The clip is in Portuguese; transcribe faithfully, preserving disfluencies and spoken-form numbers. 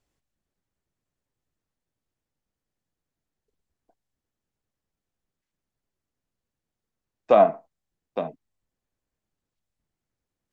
Tá, tá.